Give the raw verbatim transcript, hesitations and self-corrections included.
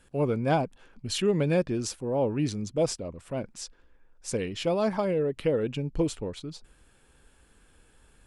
More than that, Monsieur Manette is, for all reasons, best out of France. Say, shall I hire a carriage and post-horses?"